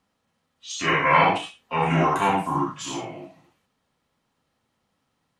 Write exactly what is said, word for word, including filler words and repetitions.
Step out of your comfort zone.